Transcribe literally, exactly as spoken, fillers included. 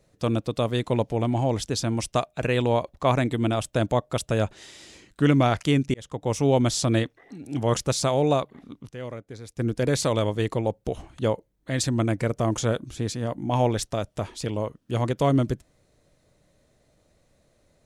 tuonne tota viikonlopulle mahdollisesti semmoista reilua kaksikymmentä asteen pakkasta ja kylmää kenties koko Suomessa, niin voiko tässä olla teoreettisesti nyt edessä oleva viikonloppu jo ensimmäinen kerta, onko se siis ihan mahdollista, että silloin johonkin toimenpiteeseen